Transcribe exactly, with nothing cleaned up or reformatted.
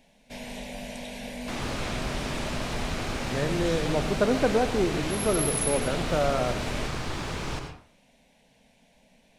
لان المفروض، طب انت دلوقتي بالنسبه للاقساط، يعني انت